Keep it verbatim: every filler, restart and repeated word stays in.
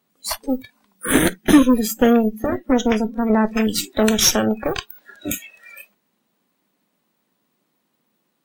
Ось тут достається, можна заправляти начебто машинку.